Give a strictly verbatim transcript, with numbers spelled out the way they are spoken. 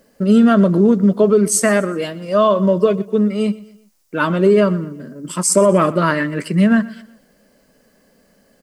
قيمة مجهود مقابل سعر، يعني اه الموضوع بيكون ايه، العملية م- محصلة بعضها يعني. لكن هنا